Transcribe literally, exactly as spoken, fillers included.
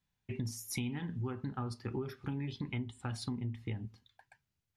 Die Szenen wurden aus der ursprünglichen Endfassung entfernt.